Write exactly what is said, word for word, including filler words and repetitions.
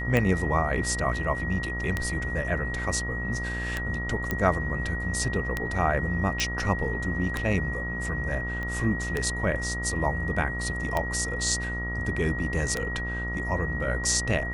Many of the wives started off immediately in pursuit of their errant husbands, and it took the government a considerable time and much trouble to reclaim them from their fruitless quests along the banks of the Oxus, the Gobi Desert, the Orenburg Steppe,